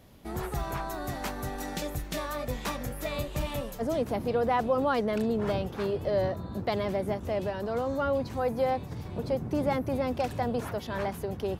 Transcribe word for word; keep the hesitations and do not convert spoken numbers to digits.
Az UNICEF irodából majdnem mindenki ö, benevezett ebben a dologban, úgyhogy, úgyhogy tíz-tizenketten biztosan leszünk kék